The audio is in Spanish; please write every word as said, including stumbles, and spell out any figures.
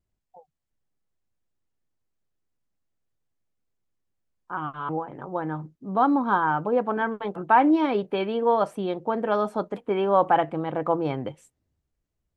Ah, bueno, bueno, vamos a, voy a ponerme en campaña y te digo, si encuentro dos o tres, te digo para que me recomiendes.